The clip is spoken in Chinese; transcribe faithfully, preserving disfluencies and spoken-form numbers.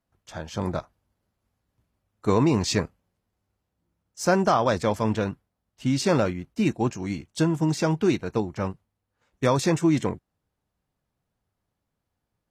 产生的。革命性。三大外交方针体现了与帝国主义针锋相对的斗争，表现出一种